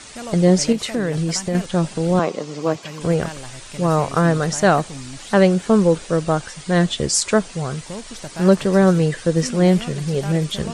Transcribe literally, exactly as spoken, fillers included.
and as he turned he snapped off the light of his electric lamp, while I myself, having fumbled for a box of matches, struck one, and looked around me for this lantern he had mentioned.